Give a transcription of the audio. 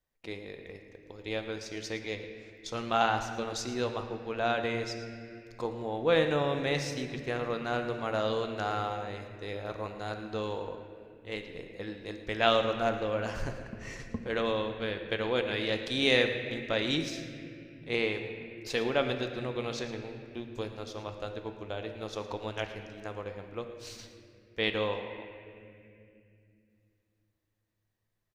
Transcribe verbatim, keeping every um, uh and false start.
que este, podría decirse que son más conocidos, más populares, como, bueno, Messi, Cristiano Ronaldo, Maradona, este, Ronaldo, el, el, el pelado Ronaldo, ¿verdad? Pero, eh, pero bueno, y aquí en mi país, eh, seguramente tú no conoces ningún club, pues no son bastante populares, no son como en Argentina, por ejemplo, pero